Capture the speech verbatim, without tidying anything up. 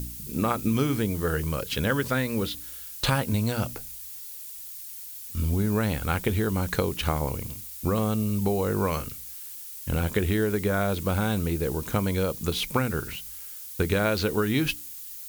not moving very much, and everything was tightening up. And we ran. I could hear my coach hollering, "Run, boy, run." And I could hear the guys behind me that were coming up, the sprinters, the guys that were used